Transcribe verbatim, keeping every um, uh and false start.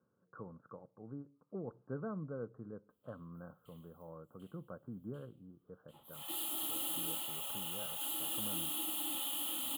kunskap. Och vi återvänder till ett ämne som vi har tagit upp här tidigare i effekten. E D P S. Där kommer en